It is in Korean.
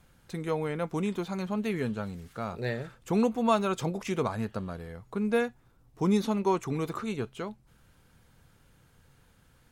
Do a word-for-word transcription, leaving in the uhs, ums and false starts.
같은 경우에는 본인도 상임 선대위원장이니까 네. 종로뿐만 아니라 전국 지휘도 많이 했단 말이에요. 근데 본인 선거 종로도 크게 이겼죠.